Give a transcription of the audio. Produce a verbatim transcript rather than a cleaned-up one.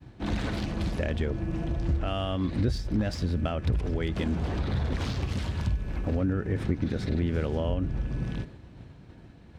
Dad joke. Um, this nest is about to awaken. I wonder if we can just leave it alone.